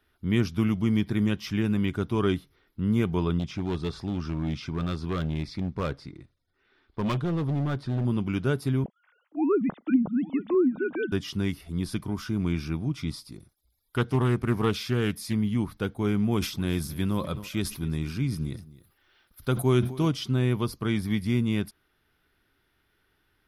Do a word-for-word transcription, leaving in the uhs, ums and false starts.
между любыми тремя членами которой не было ничего заслуживающего названия симпатии, помогало внимательному наблюдателю уловить признаки той загадочной несокрушимой живучести, которая превращает семью в такое мощное звено общественной жизни, в такое точное воспроизведение